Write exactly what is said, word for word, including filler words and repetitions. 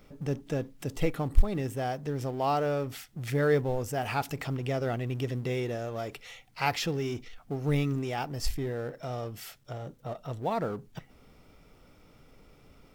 The, the, the take-home point is that there's a lot of variables that have to come together on any given day to like actually ring the atmosphere of uh, of water.